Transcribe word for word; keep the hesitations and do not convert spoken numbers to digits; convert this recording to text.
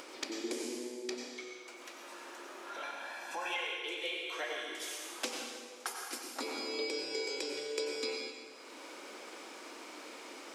forty-eight, eighty-eight cranes.